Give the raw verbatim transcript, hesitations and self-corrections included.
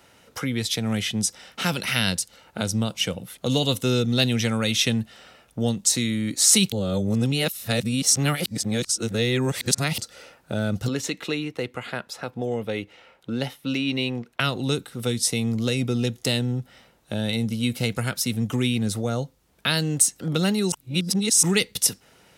previous generations haven't had as much of. A lot of the millennial generation want to see um, politically, they perhaps have more of a left-leaning outlook, voting Labour, Lib Dem uh, in the U K, perhaps even Green as well. And millennials gripped